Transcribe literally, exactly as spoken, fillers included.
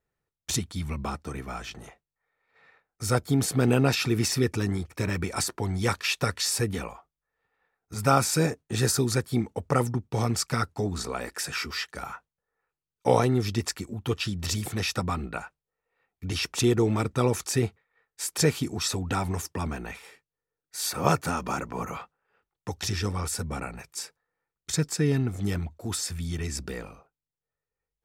přikývl Báthory vážně. Zatím jsme nenašli vysvětlení, které by aspoň jakž takž sedělo. Zdá se, že jsou zatím opravdu pohanská kouzla, jak se šušká. Oheň vždycky útočí dřív než ta banda. Když přijedou martelovci, střechy už jsou dávno v plamenech. Svatá Barboro, pokřižoval se baranec. Přece jen v něm kus víry zbyl.